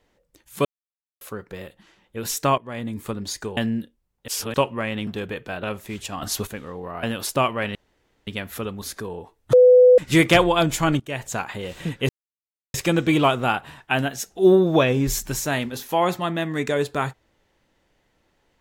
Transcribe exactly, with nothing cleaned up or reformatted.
for, for a bit. It will start raining, Fulham score, and it'll stop raining, do a bit better, have a few chances, we'll think we're all right, and it'll start raining again, Fulham will score. Do you get what I'm trying to get at here? It's, it's going to be like that, and that's always the same. As far as my memory goes back,